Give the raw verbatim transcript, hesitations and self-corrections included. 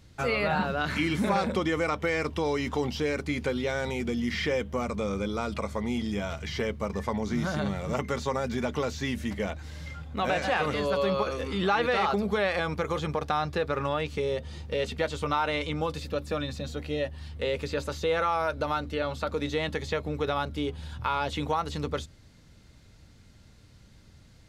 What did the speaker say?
il fatto di aver aperto i concerti italiani degli Shepard, dell'altra famiglia Shepard famosissima, da personaggi da classifica. No, beh, eh, certo, è stato impo- il live aiutato. È comunque è un percorso importante per noi, che eh, ci piace suonare in molte situazioni, nel senso che eh, che sia stasera davanti a un sacco di gente, che sia comunque davanti a cinquanta cento persone.